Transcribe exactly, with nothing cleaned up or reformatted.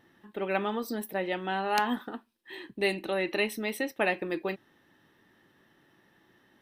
Programamos nuestra llamada dentro de tres meses para que me cuente